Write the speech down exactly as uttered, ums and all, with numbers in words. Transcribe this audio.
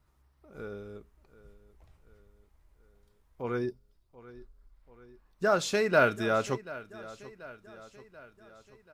Ee, orayı orayı orayı ya şeylerdi ya çok ya şeylerdi ya çok